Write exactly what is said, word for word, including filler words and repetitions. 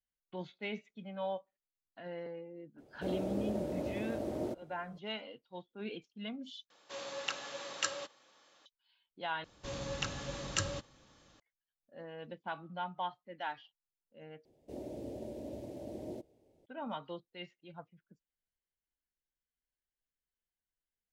Dostoyevski'nin o, eee, kaleminin gücü, eee, bence Tolstoy'u etkilemiş. Yani eee, mesela bundan bahseder. Evet. Dur ama Dostoyevski'yi hafif kıs